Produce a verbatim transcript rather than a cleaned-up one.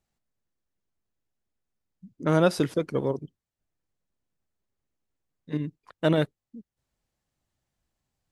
انا نفس الفكره برضه. مم. انا